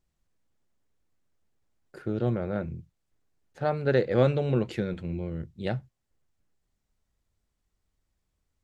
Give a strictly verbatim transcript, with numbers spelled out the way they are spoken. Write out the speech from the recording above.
그러면은 사람들의 애완동물로 키우는 동물이야?